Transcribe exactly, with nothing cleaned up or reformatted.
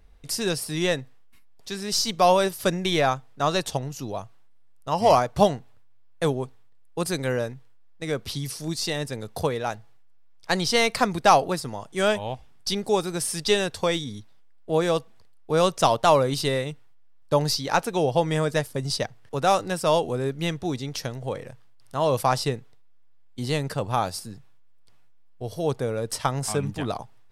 一次的实验，就是细胞会分裂啊，然后再重组啊，然后后来砰，哎、欸、我我整个人那个皮肤现在整个溃烂啊，你现在看不到，为什么？因为经过这个时间的推移，我有我有找到了一些东西啊，这个我后面会再分享。我到那时候我的面部已经全毁了，然后我发现一件很可怕的事，我获得了长生不老。